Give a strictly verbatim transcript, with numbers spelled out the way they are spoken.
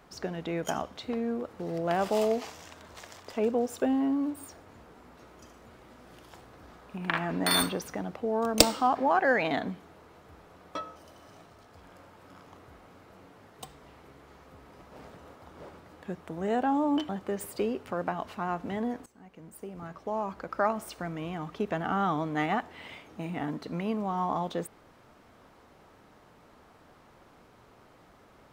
Just going to do about two level tablespoons. And then I'm just going to pour my hot water in. Put the lid on, let this steep for about five minutes. I can see my clock across from me. I'll keep an eye on that. And meanwhile, I'll just